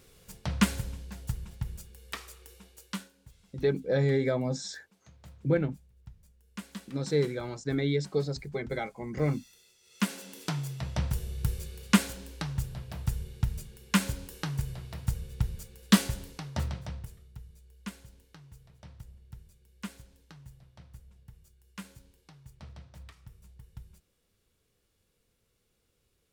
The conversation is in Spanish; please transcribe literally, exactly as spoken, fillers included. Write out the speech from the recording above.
De- eh, digamos, bueno, no sé, digamos, deme diez cosas que pueden pegar con ron.